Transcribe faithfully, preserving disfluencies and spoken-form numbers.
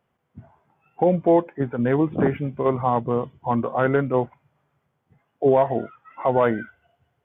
Home port is the naval station Pearl Harbor on the island of Oahu, Hawaii.